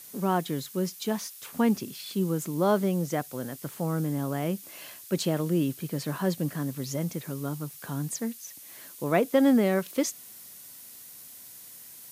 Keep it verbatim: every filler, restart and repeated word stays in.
Rogers was just twenty. She was loving Zeppelin at the Forum in L A, but she had to leave because her husband kind of resented her love of concerts. Well, right then and there, fist